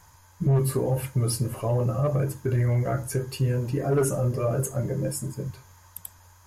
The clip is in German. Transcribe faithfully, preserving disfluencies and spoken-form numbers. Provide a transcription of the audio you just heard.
Nur zu oft müssen Frauen Arbeitsbedingungen akzeptieren, die alles andere als angemessen sind.